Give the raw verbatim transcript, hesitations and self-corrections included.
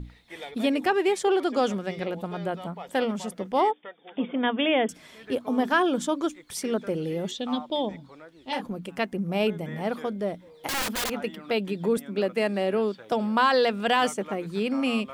Γενικά, παιδιά, σε όλο τον κόσμο δεν είναι καλά τα μαντάτα. Θέλω να σας το πω. Οι συναυλίες, ο μεγάλος όγκος ψιλοτελείωσε, να πω. Έχουμε και κάτι Maiden έρχονται. Θα έρχεται και η Peggy Gou στην Πλατεία Νερού. Το Μάλε Βράσε θα γίνει.